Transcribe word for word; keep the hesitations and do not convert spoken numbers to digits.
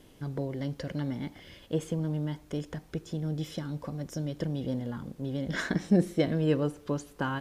una bolla intorno a me, e se uno mi mette il tappetino di fianco a mezzo metro mi viene la, mi viene l'ansia, mi devo spostare.